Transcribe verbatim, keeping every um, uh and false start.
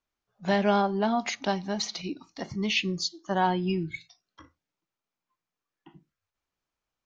There are large diversity of definitions that are used.